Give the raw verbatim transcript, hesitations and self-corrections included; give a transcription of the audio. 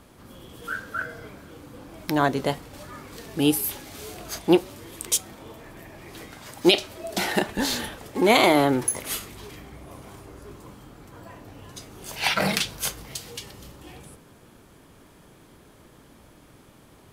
Nadide. Mész. Nem. Nem.